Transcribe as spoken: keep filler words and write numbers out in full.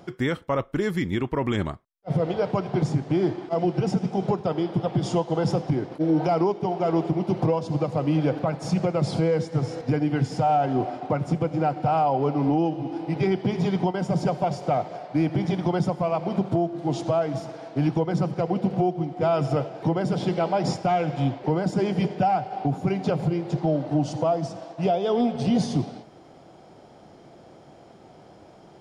ter para prevenir o problema. A família pode perceber a mudança de comportamento que a pessoa começa a ter. O garoto é um garoto muito próximo da família, participa das festas de aniversário, participa de Natal, Ano Novo, e de repente ele começa a se afastar. De repente ele começa a falar muito pouco com os pais, ele começa a ficar muito pouco em casa, começa a chegar mais tarde, começa a evitar o frente a frente com, com os pais, e aí é um indício